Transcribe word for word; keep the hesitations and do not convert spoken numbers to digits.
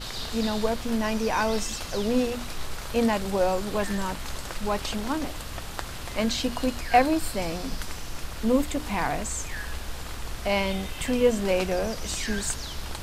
You know, working ninety hours a week in that world was not what she wanted. And she quit everything, moved to Paris, and two years later, she